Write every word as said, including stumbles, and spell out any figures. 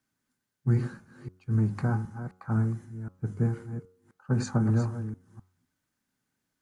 Wych, Jamaica ar cae i Aberdyfi croeshoelio.